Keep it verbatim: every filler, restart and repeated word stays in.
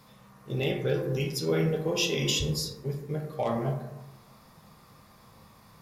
In April, Leeds were in negotiations with McCormack.